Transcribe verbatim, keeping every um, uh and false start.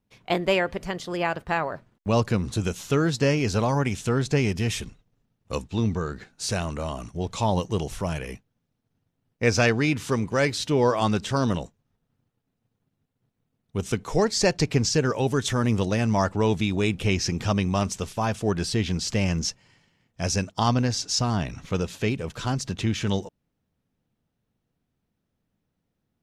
and they are potentially out of power. Welcome to the Thursday, is it already Thursday edition of Bloomberg Sound On. We'll call it Little Friday. As I read from Greg Stohr on the terminal, with the court set to consider overturning the landmark Roe v. Wade case in coming months, the five four decision stands as an ominous sign for the fate of constitutional